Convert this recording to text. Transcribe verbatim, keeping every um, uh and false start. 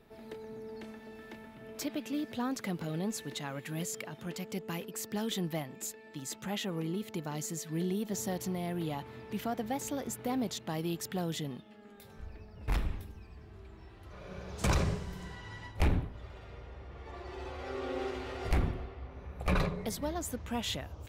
Typically, plant components which are at risk are protected by explosion vents. These pressure relief devices relieve a certain area before the vessel is damaged by the explosion. As well as the pressure,